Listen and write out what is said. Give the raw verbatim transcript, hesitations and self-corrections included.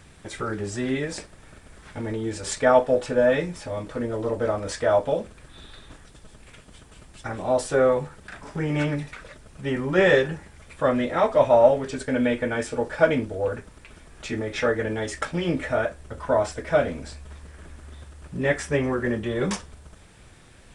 It's for a disease. I'm going to use a scalpel today, so I'm putting a little bit on the scalpel. I'm also cleaning the lid from the alcohol, which is going to make a nice little cutting board to make sure I get a nice clean cut across the cuttings. Next thing we're going to do